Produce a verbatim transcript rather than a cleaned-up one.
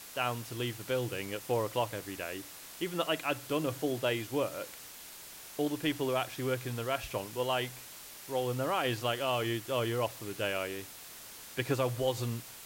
down to leave the building at four o'clock every day, even that like I'd done a full day's work, all the people who were actually working in the restaurant were like rolling their eyes, like, "Oh, you, oh, you're off for the day, are you?" Because I wasn't